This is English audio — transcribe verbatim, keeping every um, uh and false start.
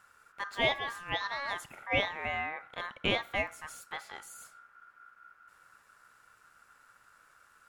The driver's rating is pretty rare and anything suspicious.